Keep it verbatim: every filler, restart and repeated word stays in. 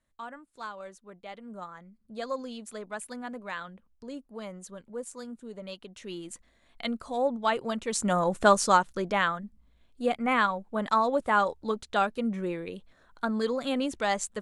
Autumn flowers were dead and gone, yellow leaves lay rustling on the ground, bleak winds went whistling through the naked trees, and cold white winter snow fell softly down. Yet now, when all without looked dark and dreary, on little Annie's breast the